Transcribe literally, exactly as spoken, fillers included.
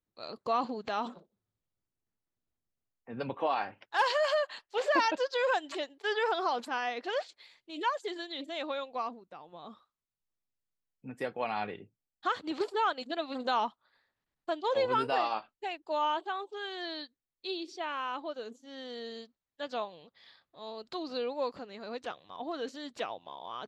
呃，刮胡刀。欸，那么快？不是啊，这句很简，这句很好猜。可是你知道，其实女生也会用刮胡刀吗？那这要刮哪里？啊，你不知道，你真的不知道，很多地我不知方可以道啊。可以刮，像是腋下啊或者是那种，呃，肚子如果可能也会长毛，或者是脚毛啊